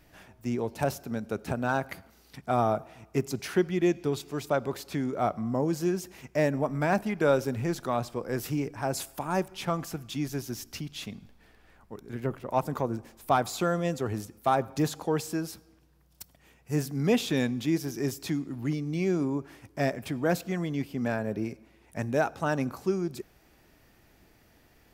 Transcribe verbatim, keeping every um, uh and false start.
the Old Testament, the Tanakh. Uh, it's attributed, those first five books, to uh, Moses. And what Matthew does in his gospel is he has five chunks of Jesus' teaching, or they're often called his five sermons or his five discourses. His mission, Jesus, is to renew, uh, to rescue and renew humanity, and that plan includes